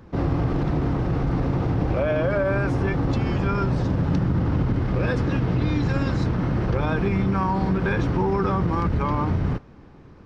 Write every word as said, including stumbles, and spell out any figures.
Plastic Jesus, plastic Jesus, riding on the dashboard of my car.